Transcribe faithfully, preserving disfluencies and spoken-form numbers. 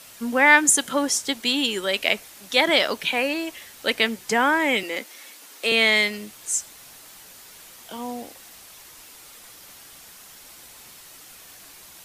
where I'm supposed to be. Like, I get it, okay? Like, I'm done. And, oh...